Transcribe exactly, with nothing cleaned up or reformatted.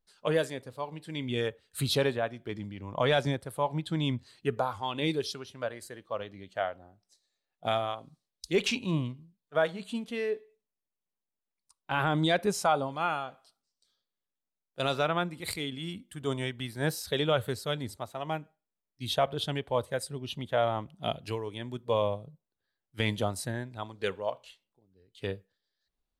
آیا از این اتفاق میتونیم یه فیچر جدید بدیم بیرون؟ آیا از این اتفاق میتونیم یه بهانه‌ای داشته باشیم برای یه سری کارهای دیگه کردن؟ یکی این و یکی این که اهمیت سلامت به نظر من دیگه خیلی تو دنیای بیزنس خیلی لایف استایل نیست. مثلا من دیشب داشتم یه پادکست رو گوش میکردم، جو روگن بود با وین جانسن، همون د راک که